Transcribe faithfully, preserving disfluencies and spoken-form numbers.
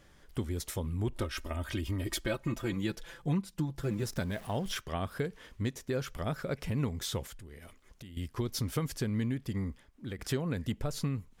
Du wirst von muttersprachlichen Experten trainiert und du trainierst deine Aussprache mit der Spracherkennungssoftware. Die kurzen fünfzehnminütigen Lektionen, die passen